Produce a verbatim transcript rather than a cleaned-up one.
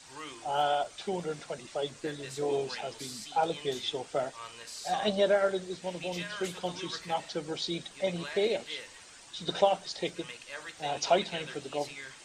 Uh, two hundred twenty-five billion euros has been allocated so far, uh, and yet Ireland is one of only three countries not to have received any payout. So the clock is ticking. Uh, it's high time for the government